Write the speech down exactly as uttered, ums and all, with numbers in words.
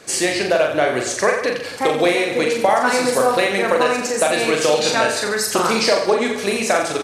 Decision that have now restricted Thank the way in which pharmacists were claiming for this that has resulted in this. So Taoiseach, will you please answer the